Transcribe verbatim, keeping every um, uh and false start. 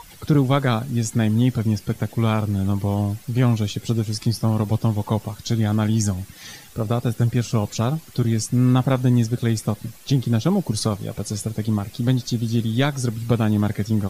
który, uwaga, jest najmniej pewnie spektakularny, no bo wiąże się przede wszystkim z tą robotą w okopach, czyli analizą, prawda? To jest ten pierwszy obszar, który jest naprawdę niezwykle istotny. Dzięki naszemu kursowi A P C Strategii Marki będziecie wiedzieli, jak zrobić badanie marketingowe.